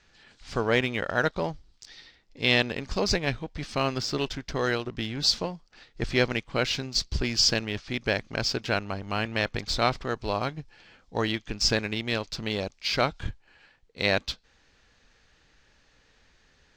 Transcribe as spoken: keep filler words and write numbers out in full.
for writing your article. And in closing, I hope you found this little tutorial to be useful. If you have any questions, please send me a feedback message on my mind mapping software blog, or you can send an email to me at chuck at